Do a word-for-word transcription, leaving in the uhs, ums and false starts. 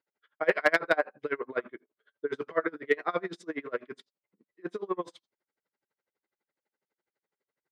I, I have that, like, there's a part of the game, obviously, like, it's it's a little